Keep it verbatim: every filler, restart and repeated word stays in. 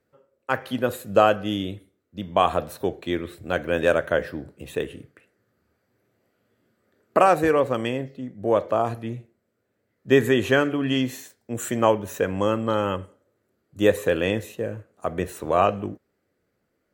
aqui na cidade de Barra dos Coqueiros, na Grande Aracaju, em Sergipe. Prazerosamente, boa tarde, desejando-lhes um final de semana de excelência, abençoado.